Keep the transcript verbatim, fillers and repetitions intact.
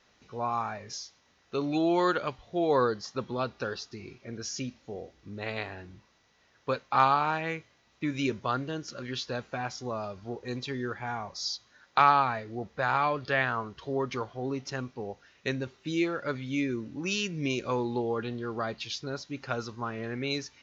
lies. The Lord abhors the bloodthirsty and deceitful man. But I, through the abundance of your steadfast love, will enter your house. I will bow down toward your holy temple in the fear of you. Lead me, O Lord, in your righteousness because of my enemies.